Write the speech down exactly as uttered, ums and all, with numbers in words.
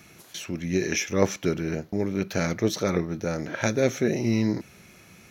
سوریه اشراف داره، مورد تعرض قرار بدن. هدف این